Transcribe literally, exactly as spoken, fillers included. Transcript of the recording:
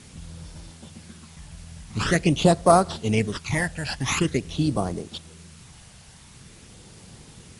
The second checkbox enables character-specific key bindings.